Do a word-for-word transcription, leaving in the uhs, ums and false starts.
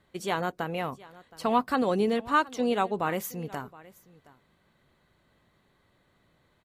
되지 않았다며 정확한 원인을 파악 중이라고 말했습니다.